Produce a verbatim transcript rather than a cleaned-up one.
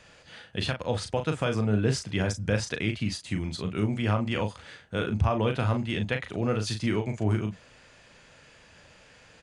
Ich habe auf Spotify so eine Liste, die heißt Best achtziger Tunes und irgendwie haben die auch, äh, ein paar Leute haben die entdeckt, ohne dass ich die irgendwo